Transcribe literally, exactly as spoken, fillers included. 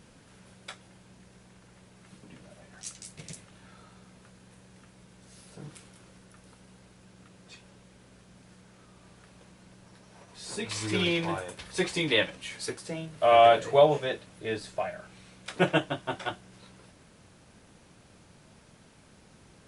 We'll do that later. sixteen, really sixteen damage. sixteen? Uh, twelve of it is fire.